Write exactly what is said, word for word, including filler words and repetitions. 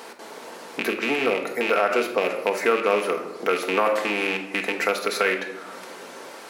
The green lock in the address bar of your browser does not mean you can trust the site.